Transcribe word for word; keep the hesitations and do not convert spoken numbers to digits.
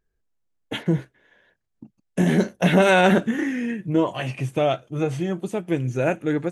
No, ay, es que estaba, o sea, sí me puse a pensar, lo que pasa